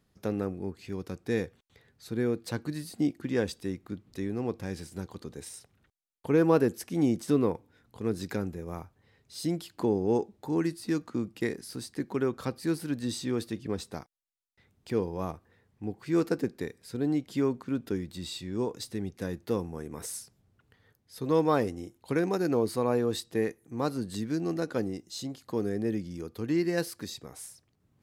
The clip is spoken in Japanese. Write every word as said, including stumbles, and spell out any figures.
簡単な目標を立て、それを着実にクリアしていくっていうのも大切なことです。これまで月に一度のこの時間では、新機構を効率よく受け、そしてこれを活用する実習をしてきました。今日は目標を立ててそれに気を送るという実習をしてみたいと思います。その前にこれまでのおさらいをして、まず自分の中に新機構のエネルギーを取り入れやすくします。